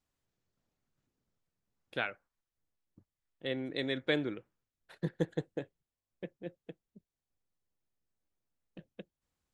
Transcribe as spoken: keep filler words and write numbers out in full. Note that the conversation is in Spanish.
Claro, en, en el péndulo.